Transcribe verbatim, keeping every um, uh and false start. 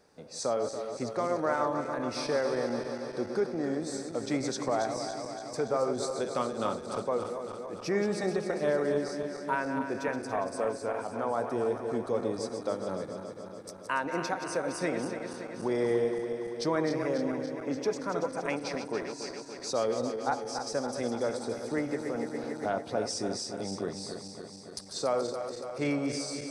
So he's going around and he's sharing the good news of Jesus Christ to those that don't know, to both the Jews in different areas and the Gentiles, those that have no idea who God is and don't know him. And in chapter seventeen, we're joining him. He's just kind of got to ancient Greece. So in Acts seventeen, he goes to three different uh, places in Greece. So he's